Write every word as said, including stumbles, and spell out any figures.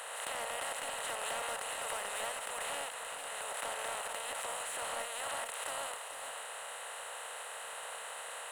शहरातील जंगलामधील वणव्यांपुढे लोकांना अगदी असहाय्य वाटतं.